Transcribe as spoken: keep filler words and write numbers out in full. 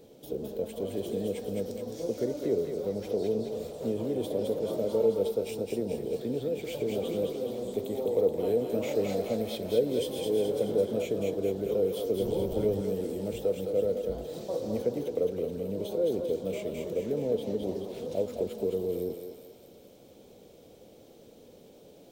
Так что здесь немножко надо покорректировать, потому что он не извилист, он как раз наоборот достаточно прямой. Это не значит, что у нас нет каких-то проблем в отношениях. Они всегда есть, когда отношения приобретают столь определенный и масштабный характер. Не хотите проблем, но не выстраивайте отношения, проблем у вас не будет. А уж коль скоро вы